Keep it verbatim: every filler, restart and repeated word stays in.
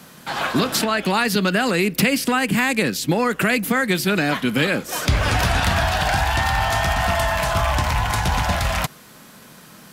Looks like Liza Minnelli, tastes like haggis. More Craig Ferguson after this.